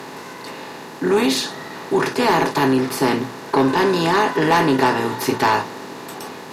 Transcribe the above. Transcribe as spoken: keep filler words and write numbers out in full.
Luis urte hartan hil zen, konpainia lanik gabe utzita.